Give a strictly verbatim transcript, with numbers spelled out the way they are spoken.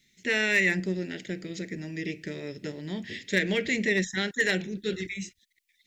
Questa è ancora un'altra cosa che non mi ricordo, no? Cioè, è molto interessante dal punto di vista.